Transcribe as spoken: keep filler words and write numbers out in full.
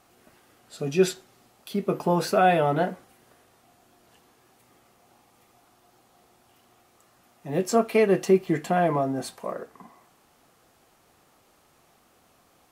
So just keep a close eye on it. And it's okay to take your time on this part.